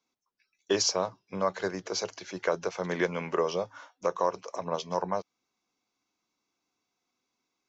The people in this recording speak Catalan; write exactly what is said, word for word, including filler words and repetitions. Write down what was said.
S no acredita certificat de família nombrosa d'acord amb les normes